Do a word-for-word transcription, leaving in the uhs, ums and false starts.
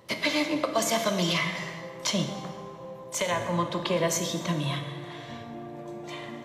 ¿Te parece bien como sea familiar? Sí. Será como tú quieras, hijita mía.